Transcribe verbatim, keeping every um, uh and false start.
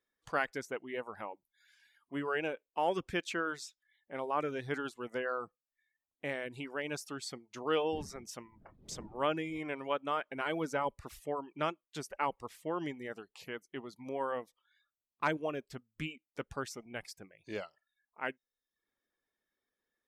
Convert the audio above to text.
practice that we ever held. We were in it, all the pitchers and a lot of the hitters were there, and he ran us through some drills and some some running and whatnot. And I was outperform, not just outperforming the other kids. It was more of I wanted to beat the person next to me. Yeah, I